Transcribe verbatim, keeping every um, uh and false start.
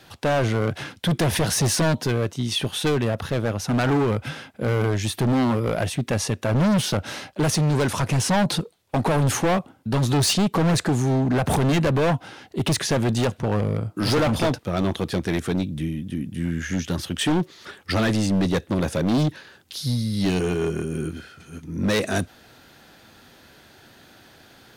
reportage euh, tout à fait cessante à Tilly-sur-Seulles et après vers Saint-Malo, euh, justement, euh, à suite à cette annonce. Là, c'est une nouvelle fracassante. Encore une fois, dans ce dossier, comment est-ce que vous l'apprenez d'abord et qu'est-ce que ça veut dire pour... Euh, Je l'apprends par un entretien téléphonique du, du, du juge d'instruction. J'en avise immédiatement la famille qui euh, met un